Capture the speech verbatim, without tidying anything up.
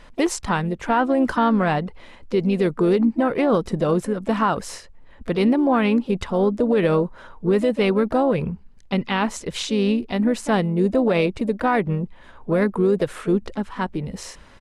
This time the traveling comrade did neither good nor ill to those of the house. But in the morning he told the widow whither they were going, and asked if she and her son knew the way to the garden where grew the fruit of happiness.